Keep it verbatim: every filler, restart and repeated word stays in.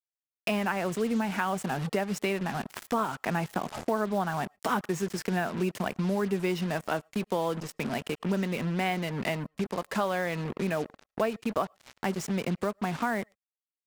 And I was leaving my house and I was devastated and I went, fuck. And I felt horrible. And I went, fuck, this is just going to lead to like more division of, of people just being like women and men and, and people of color and, you know, white people. I just, it broke my heart.